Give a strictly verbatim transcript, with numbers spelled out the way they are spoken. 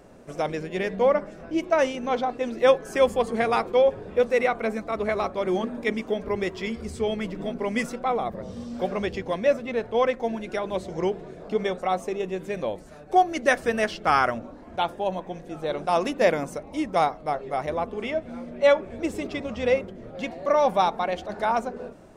da mesa diretora, e está aí, nós já temos, eu, se eu fosse o relator, eu teria apresentado o relatório ontem, porque me comprometi e sou homem de compromisso e palavra. Comprometi com a mesa diretora e comuniquei ao nosso grupo que o meu prazo seria dia dezenove. Como me defenestaram da forma como fizeram da liderança e da, da, da relatoria, eu me senti no direito de provar para esta casa